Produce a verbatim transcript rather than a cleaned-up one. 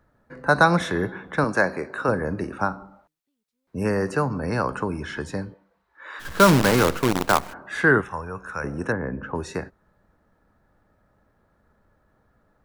他当时正在给客人理发，也就没有注意时间，更没有注意到是否有可疑的人出现。